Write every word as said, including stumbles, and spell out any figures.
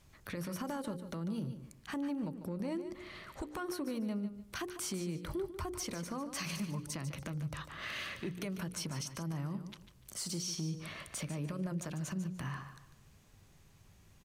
그래서 사다 줬더니 한 입 먹고는 호빵 속에 있는 팥이 통팥이라서 자기는 먹지 않겠답니다. 으깬 팥이 맛있다나요? 수지씨, 제가 이런 남자랑 삽니다.